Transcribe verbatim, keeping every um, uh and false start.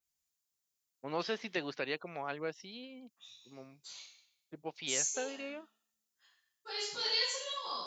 O no sé si te gustaría como algo así, como un tipo fiesta, diría yo. Pues podría hacerlo